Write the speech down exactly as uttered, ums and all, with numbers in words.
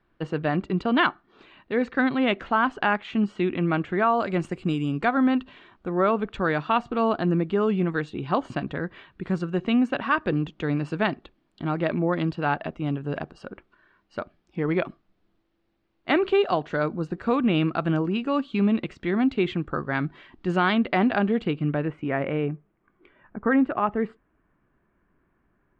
this event until now. There is currently a class action suit in Montreal against the Canadian government, the Royal Victoria Hospital, and the McGill University Health Centre because of the things that happened during this event. And I'll get more into that at the end of the episode. So, here we go. M K Ultra was the code name of an illegal human experimentation program designed and undertaken by the C I A. According to author